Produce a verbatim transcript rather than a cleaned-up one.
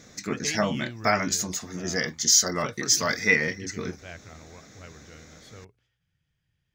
He's got his helmet balanced on top of his head, just so like it's like here. He's got.